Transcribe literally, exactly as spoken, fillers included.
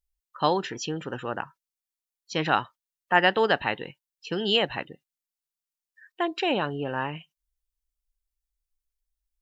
口齿清楚地说道：先生，大家都在排队，请你也排队。但这样一来，